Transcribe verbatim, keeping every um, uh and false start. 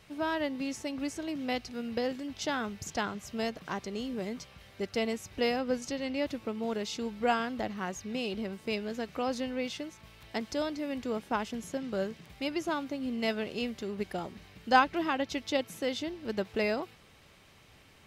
Ranveer Singh recently met Wimbledon champ Stan Smith at an event. The tennis player visited India to promote a shoe brand that has made him famous across generations and turned him into a fashion symbol, maybe something he never aimed to become. The actor had a chit-chat session with the player.